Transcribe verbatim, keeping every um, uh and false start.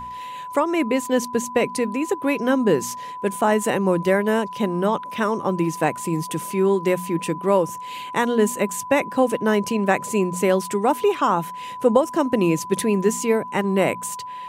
From a business perspective, these are great numbers, but Pfizer and Moderna cannot count on these vaccines to fuel their future growth. Analysts expect COVID nineteen vaccine sales to roughly halve for both companies between this year and next.